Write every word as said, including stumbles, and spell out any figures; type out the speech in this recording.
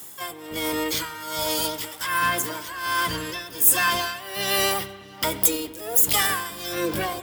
Eyes were hard and a desire, a deep blue sky and bright.